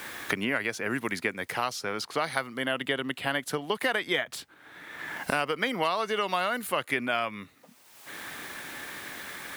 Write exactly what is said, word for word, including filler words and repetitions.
Good year. I guess everybody's getting their car serviced because I haven't been able to get a mechanic to look at it yet. Uh, but meanwhile, I did all my own fucking... Um,